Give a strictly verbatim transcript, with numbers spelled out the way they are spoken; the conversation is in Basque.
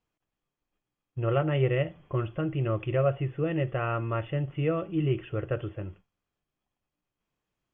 Nolanahi ere, Konstantinok irabazi zuen eta Maxentzio hilik suertatu zen.